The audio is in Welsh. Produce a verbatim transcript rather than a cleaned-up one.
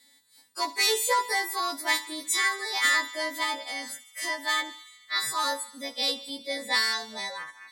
Gobeithio dy fod wedi talu ar gyfer eich cyfan, achos dy gei di dy ddal fel arall.